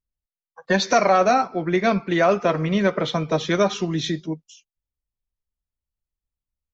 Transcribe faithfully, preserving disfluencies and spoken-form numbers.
Aquesta errada obliga a ampliar el termini de presentació de sol·licituds.